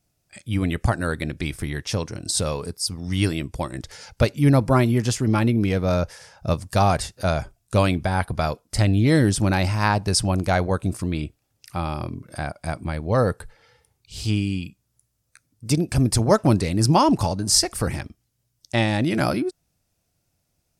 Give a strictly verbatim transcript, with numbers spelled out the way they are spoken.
you and your partner are going to be for your children. So it's really important. But, you know, Brian, you're just reminding me of a, of God, uh, going back about ten years when I had this one guy working for me, um, at, at my work. He didn't come into work one day and his mom called in sick for him. And, you know, he was